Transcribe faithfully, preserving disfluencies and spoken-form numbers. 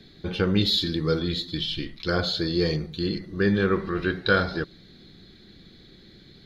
I lanciamissili balistici classe Yankee vennero progettati